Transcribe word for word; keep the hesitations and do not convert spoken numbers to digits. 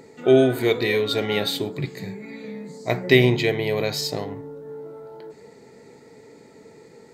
Ouve, ó Deus, a minha súplica, atende a minha oração.